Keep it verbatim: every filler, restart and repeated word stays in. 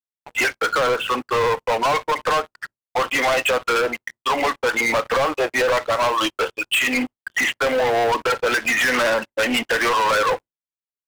obiecte care sunt pe un alt contract. Vorbim aici de drumul perimetral, devierea canalului peste Cini, sistemul de televiziune în interiorul aeroportului.